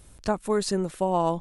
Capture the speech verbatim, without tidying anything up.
Top Force in the fall.